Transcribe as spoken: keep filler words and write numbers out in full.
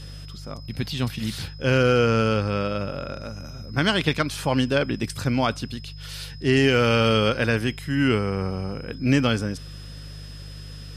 tout ça. Du petit Jean-Philippe. Euh, ma mère est quelqu'un de formidable et d'extrêmement atypique. Et euh, elle a vécu, euh, née dans les années